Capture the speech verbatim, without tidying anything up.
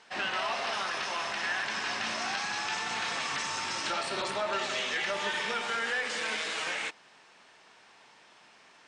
Adjust those levers. Here comes the flip variation.